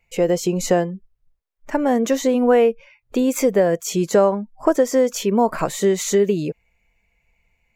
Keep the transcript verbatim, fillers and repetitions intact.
学的新生，他们就是因为第一次的期中或者是期末考试失利，